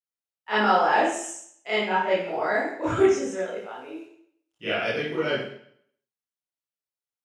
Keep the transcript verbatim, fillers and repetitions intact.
M L S and nothing more, which is really funny. Yeah, I think what I've